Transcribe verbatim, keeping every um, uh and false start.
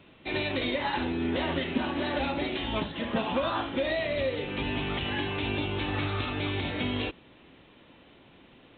Every time that I make you must get the heartbeat.